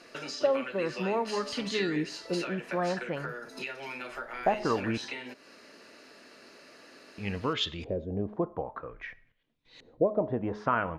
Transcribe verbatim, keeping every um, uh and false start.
So there's more work to do in East Lansing. After a week, the university has a new football coach. Welcome to the Asylum.